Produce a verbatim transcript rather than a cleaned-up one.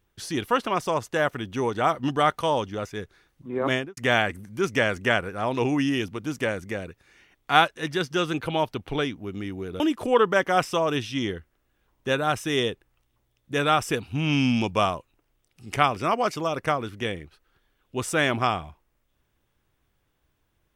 see it. The first time I saw Stafford at Georgia, I remember I called you. I said, yep. man, this guy, this guy's got it. I don't know who he is, but this guy's got it. I, it just doesn't come off the plate with me. With the only quarterback I saw this year that I said, that I said, hmm, about in college, and I watch a lot of college games, was Sam Howell.